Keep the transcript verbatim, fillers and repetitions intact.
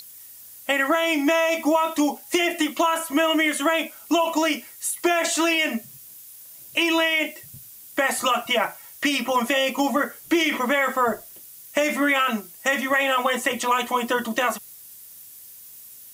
And the rain may go up to fifty plus millimeters of rain locally, especially in inland. Best luck to you, people in Vancouver. Be prepared for heavy rain on, heavy rain on Wednesday, July twenty-third, two thousand.